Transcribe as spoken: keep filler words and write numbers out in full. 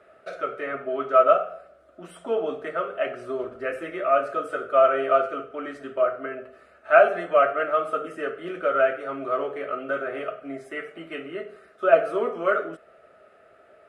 करते हैं बहुत ज्यादा, उसको बोलते हैं हम एग्जॉर्ट। जैसे कि आजकल सरकारें, आजकल पुलिस डिपार्टमेंट, हेल्थ डिपार्टमेंट हम सभी से अपील कर रहा है कि हम घरों के अंदर रहें अपनी सेफ्टी के लिए। सो एग्जॉर्ट वर्ड